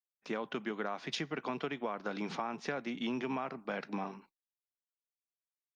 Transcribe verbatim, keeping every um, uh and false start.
autobiografici per quanto riguarda l'infanzia di Ingmar Bergman.